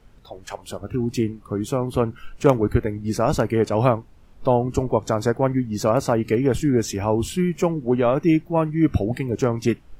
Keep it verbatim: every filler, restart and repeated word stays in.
同尋常嘅挑戰，佢相信將會決定二十一世紀嘅走向。當中國撰寫關於二十一世紀嘅書嘅時候，書中會有一啲關於普京嘅章節。